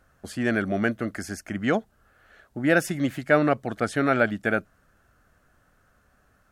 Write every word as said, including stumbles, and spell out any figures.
conocida en el momento en que se escribió, hubiera significado una aportación a la literatura